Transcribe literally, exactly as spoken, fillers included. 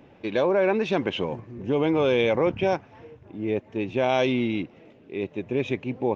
La obra grande ya empezó. Yo vengo de Rocha y este, ya hay este, tres equipos